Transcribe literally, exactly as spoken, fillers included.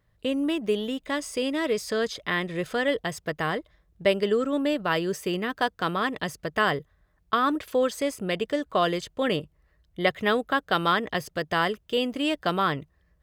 इनमें दिल्ली का सेना रिसर्च एंड रिफरल अस्पताल, बेंगलुरु में वायु सेना का कमान अस्पताल, armed forces medical college Pune, Lucknow का कमान अस्पताल केंद्रीय कमान,